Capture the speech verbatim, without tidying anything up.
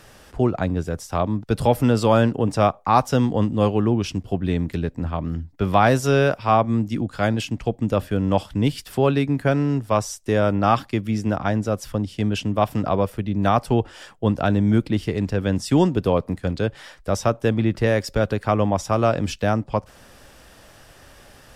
Pol eingesetzt haben. Betroffene sollen unter Atem- und neurologischen Problemen gelitten haben. Beweise haben die ukrainischen Truppen dafür noch nicht vorlegen können, was der nachgewiesene Einsatz von chemischen Waffen aber für die NATO und eine mögliche Intervention bedeuten könnte. Das hat der Militärexperte Carlo Massala im Stern-Podcast